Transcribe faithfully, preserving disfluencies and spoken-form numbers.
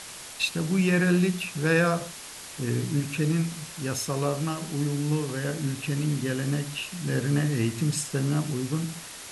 İşte bu yerellik veya e, ülkenin yasalarına uyumlu veya ülkenin geleneklerine, eğitim sistemine uygun